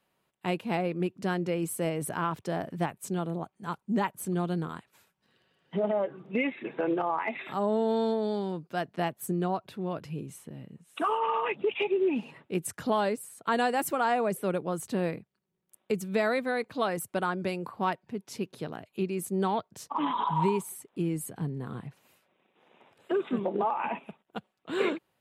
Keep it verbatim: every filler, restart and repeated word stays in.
A K Mick Dundee says after, that's not a uh, that's not a knife. Uh, this is a knife. Oh, but that's not what he says. Oh, you're kidding me. It's close. I know, that's what I always thought it was too. It's very, very close, but I'm being quite particular. It is not, oh. This is a knife. This is a knife.